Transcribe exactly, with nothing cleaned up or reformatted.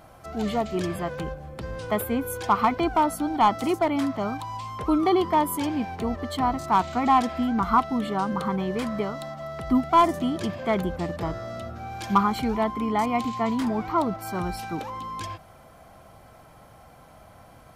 पूजा केली जाते. तसेच पहाटेपासून रात्रीपर्यंत कुंडलिकाचे नित्योपचार, काकड आरती, महापूजा, महानैवेद्य, धूपारती इत्यादी करतात. महाशिवरात्रीला या ठिकाणी मोठा उत्सव असतो.